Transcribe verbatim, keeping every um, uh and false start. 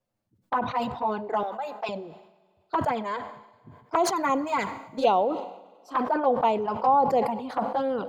อภัยพรรอไม่เป็น เข้าใจนะ เพราะฉะนั้นเนี่ย เดี๋ยวฉันจะลงไป แล้วก็เจอกันที่เคาน์เตอร์